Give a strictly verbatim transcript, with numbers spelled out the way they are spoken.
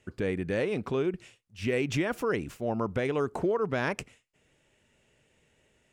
birthday today include Jay Jeffrey, former Baylor quarterback.